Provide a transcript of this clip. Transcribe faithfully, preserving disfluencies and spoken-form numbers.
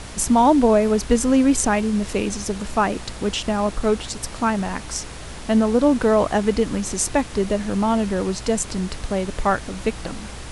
The small boy was busily reciting the phases of the fight, which now approached its climax, and the little girl evidently suspected that her monitor was destined to play the part of victim.